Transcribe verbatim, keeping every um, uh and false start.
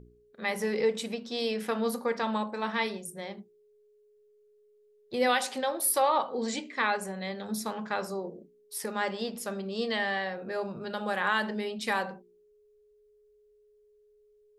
Mas eu, eu tive que, o famoso, cortar o mal pela raiz, né? E eu acho que não só os de casa, né? Não só, no caso, seu marido, sua menina, meu, meu namorado, meu enteado.